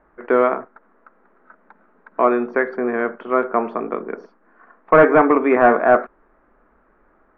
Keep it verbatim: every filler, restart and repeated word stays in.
Hemiptera or insects in Hemiptera comes under this. For example, we have aphids.